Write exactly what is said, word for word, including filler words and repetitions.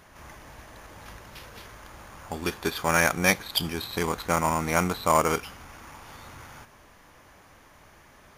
I'll lift this one out next and just see what's going on on the underside of it.